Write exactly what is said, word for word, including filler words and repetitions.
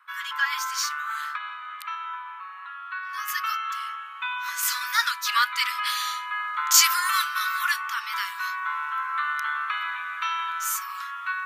り返してしまう。なぜかってそんなの決まってる。自分を守るためだよ。そう